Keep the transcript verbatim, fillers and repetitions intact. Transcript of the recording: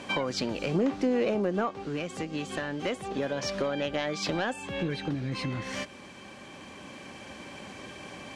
法人 エムツーエム の上杉さんです。よろしくお願いします。よろしくお願いします。